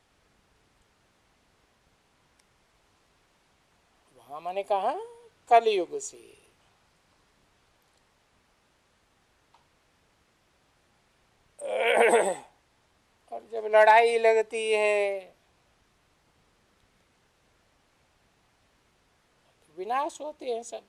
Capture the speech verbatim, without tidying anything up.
वहां मैंने कहा कलयुग से। और जब लड़ाई लगती है तो विनाश होते हैं सब।